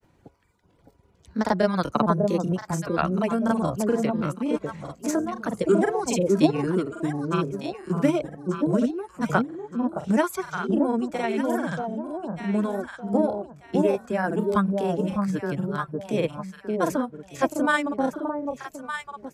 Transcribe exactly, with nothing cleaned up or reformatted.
まあ、食べ物とかパンケーキミックスとか、まあ、いろんなものを作ってるんですね。で、その中で梅もちっていう、梅、お芋なんか、紫芋みたいなものを入れてあるパンケーキミックスっていうのがあって、まあ、その、さつまいも、